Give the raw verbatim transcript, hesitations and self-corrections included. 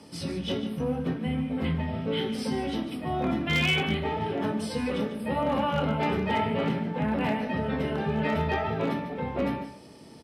Searching for a man, I'm searching for a man, I'm searching for a man.